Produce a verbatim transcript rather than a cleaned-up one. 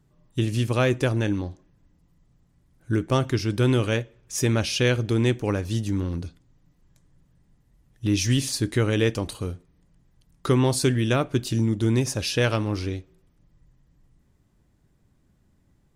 il vivra éternellement. Le pain que je donnerai, c'est ma chair donnée pour la vie du monde. » Les Juifs se querellaient entre eux. « Comment celui-là peut-il nous donner sa chair à manger »